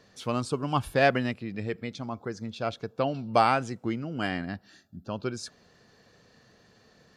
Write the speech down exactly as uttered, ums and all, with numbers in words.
Falando sobre uma febre, né? Que de repente é uma coisa que a gente acha que é tão básico e não é, né? Então todo esse